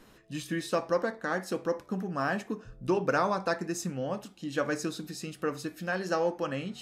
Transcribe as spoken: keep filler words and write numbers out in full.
destruir sua própria carta, seu próprio campo mágico, dobrar o ataque desse monstro, que já vai ser o suficiente para você finalizar o oponente.